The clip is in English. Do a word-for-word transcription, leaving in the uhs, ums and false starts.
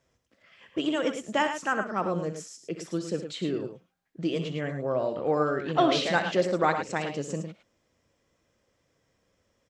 But, you know, it's that's not a problem that's exclusive to the engineering world, or, you know, oh, it's sure. not just the rocket scientists. And